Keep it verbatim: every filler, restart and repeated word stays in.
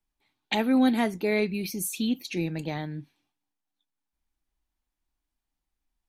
Everyone has Gary Busey's teeth dream again.